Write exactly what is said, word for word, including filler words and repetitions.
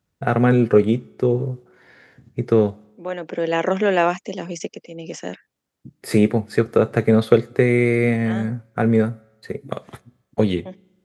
armar el rollito y todo. Bueno, pero el arroz lo lavaste las veces que tiene que ser. Sí, pues, cierto, hasta que no Ah. suelte almidón. Sí. O oye, Mm.